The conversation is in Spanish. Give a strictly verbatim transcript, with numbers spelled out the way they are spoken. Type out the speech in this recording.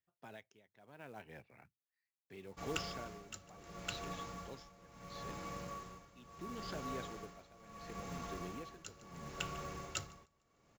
para que acabara la guerra, pero cosa de un par de meses, dos, tres meses, y tú no sabías lo que pasaba en ese momento y veías el documento.